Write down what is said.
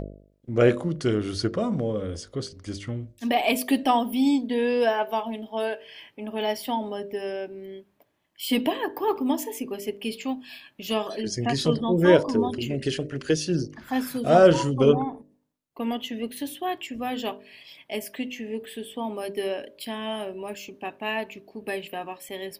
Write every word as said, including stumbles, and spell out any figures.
Bah écoute, euh, je sais pas moi, c'est quoi cette question? Ben, est-ce que tu as envie de avoir une, re- une relation en mode... euh, je sais pas, quoi, comment ça, c'est quoi cette question? Genre, C'est une face question aux trop enfants, ouverte, comment pose-moi une tu... question plus précise. Face aux Ah, enfants, je, bah, comment, comment tu veux que ce soit, tu vois? Genre, est-ce que tu veux que ce soit en mode, euh, tiens, euh, moi je suis le papa, du coup, bah, je vais avoir ces